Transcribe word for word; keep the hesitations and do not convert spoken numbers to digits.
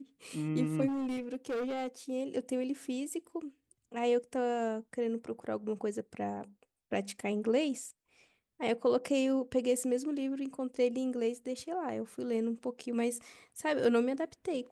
E foi Hum, um livro que eu já tinha, eu tenho ele físico, aí eu tava querendo procurar alguma coisa pra praticar inglês. Aí eu coloquei, o, peguei esse mesmo livro, encontrei ele em inglês e deixei lá. Eu fui lendo um pouquinho, mas, sabe, eu não me adaptei